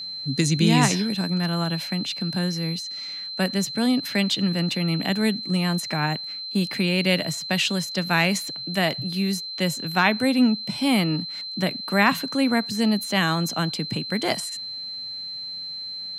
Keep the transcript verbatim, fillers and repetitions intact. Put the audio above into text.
Busy bees. Yeah, you were talking about a lot of French composers. But this brilliant French inventor named Edward Leon Scott, he created a specialist device that used this vibrating pin that graphically represented sounds onto paper discs.